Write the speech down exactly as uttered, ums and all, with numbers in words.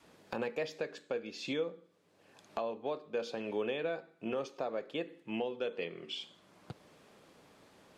En aquesta expedició, el bot de Sangonera no estava quiet molt de temps.